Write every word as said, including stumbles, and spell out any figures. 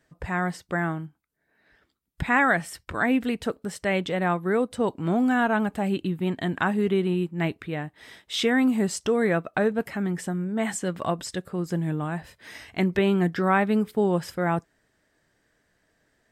Paris Brown. Paris bravely took the stage at our Real Talk Mō Ngā Rangatahi event in Ahuriri, Napier, sharing her story of overcoming some massive obstacles in her life and being a driving force for our